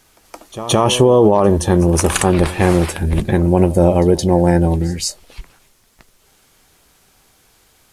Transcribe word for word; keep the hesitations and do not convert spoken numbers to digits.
Joshua Waddington was a friend of Hamilton and one of the original landowners.